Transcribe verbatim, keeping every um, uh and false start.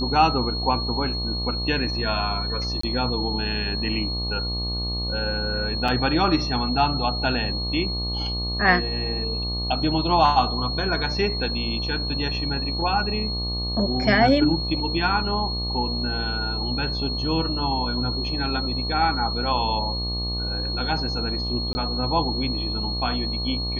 Educato, per quanto poi il quartiere sia classificato come d'élite. Eh, dai Parioli stiamo andando a Talenti. Eh. Eh, abbiamo trovato una bella casetta di centodieci metri quadri, okay. Un ultimo piano con eh, un bel soggiorno e una cucina all'americana, però eh, la casa è stata ristrutturata da poco, quindi ci sono un paio di chicche